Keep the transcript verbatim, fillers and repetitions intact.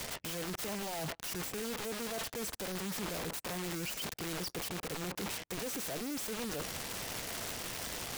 že vyťahla šuflík v obývačke, z ktorého sme si dali odstránili už všetky nebezpečné predmety. Takže si sadnem, sedím za